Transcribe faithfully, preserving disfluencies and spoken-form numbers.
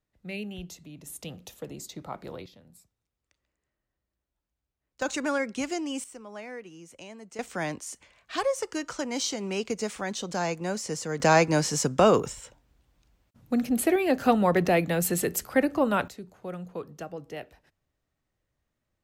may need to be distinct for these two populations. Doctor Miller, given these similarities and the difference, how does a good clinician make a differential diagnosis or a diagnosis of both? When considering a comorbid diagnosis, it's critical not to quote-unquote double dip.